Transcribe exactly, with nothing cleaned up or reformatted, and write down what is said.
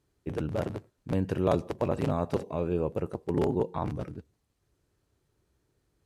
Heidelberg, mentre l'Alto Palatinato aveva per capoluogo Amberg.